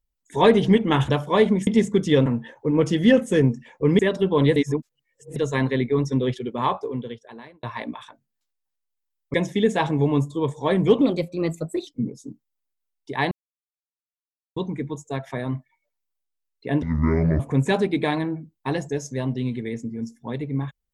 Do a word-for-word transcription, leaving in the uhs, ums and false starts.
freudig mitmachen, da freue ich mich, mitdiskutieren und motiviert sind und mit sehr drüber. Und jetzt wieder seinen Religionsunterricht oder überhaupt den Unterricht allein daheim machen. Ganz viele Sachen, wo wir uns drüber freuen würden und auf die wir jetzt verzichten müssen. Die einen würden Geburtstag feiern, die anderen wären auf Konzerte gegangen. Alles das wären Dinge gewesen, die uns Freude gemacht haben.